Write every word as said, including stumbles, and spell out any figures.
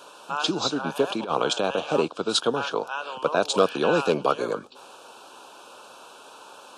two hundred fifty dollars to have a headache for this commercial. But that's not the only thing bugging him.